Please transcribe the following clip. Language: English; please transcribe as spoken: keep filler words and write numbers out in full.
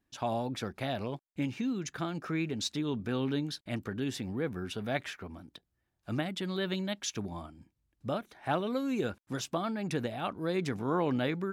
hogs, or cattle in huge concrete and steel buildings and producing rivers of excrement. Imagine living next to one. But, hallelujah, responding to the outrage of rural neighbors,